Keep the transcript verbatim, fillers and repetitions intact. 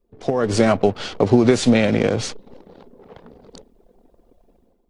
Poor example of who this man is.